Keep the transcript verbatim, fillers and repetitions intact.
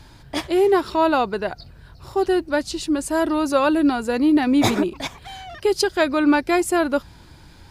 این خال آبده، خودت به چشم سر روز حال نازنین نمی بینی که چقدر گل مکای سر دخ...